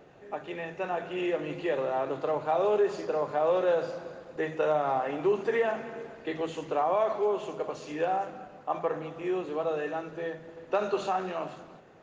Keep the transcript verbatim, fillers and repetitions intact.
a quienes están aquí a mi izquierda, a los trabajadores y trabajadoras de esta industria que con su trabajo, su capacidad, han permitido llevar adelante tantos años